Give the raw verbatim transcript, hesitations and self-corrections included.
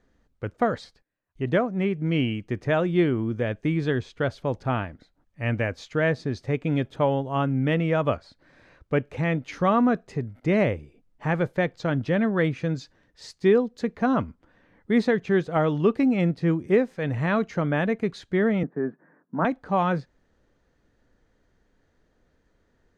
But first, you don't need me to tell you that these are stressful times, and that stress is taking a toll on many of us. But can trauma today have effects on generations still to come? Researchers are looking into if and how traumatic experiences might cause